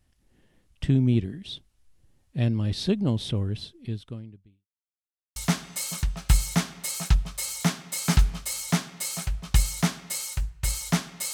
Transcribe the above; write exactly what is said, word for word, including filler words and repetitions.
two meters. And my signal source is going to be